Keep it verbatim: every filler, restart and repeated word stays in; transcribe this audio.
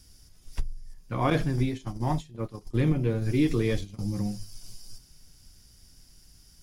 De eigener wie sa'n mantsje dat op glimmende riedleazers omrûn.